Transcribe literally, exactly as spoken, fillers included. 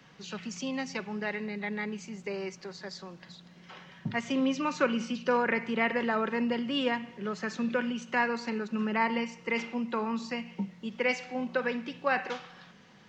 sus oficinas y abundar en el análisis de estos asuntos. Asimismo, solicito retirar de la orden del día los asuntos listados en los numerales tres punto once y tres punto veinticuatro,